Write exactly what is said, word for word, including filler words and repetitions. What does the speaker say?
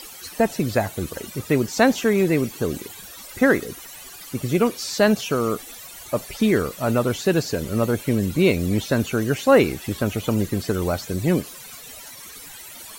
That's exactly right. If they would censor you, they would kill you, period. Because you don't censor a peer, another citizen, another human being. You censor your slaves. You censor someone you consider less than human.